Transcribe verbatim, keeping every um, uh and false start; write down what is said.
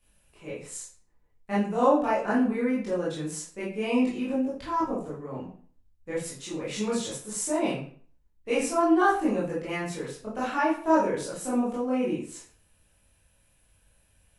case. And though by unwearied diligence they gained even the top of the room, their situation was just the same. They saw nothing of the dancers but the high feathers of some of the ladies.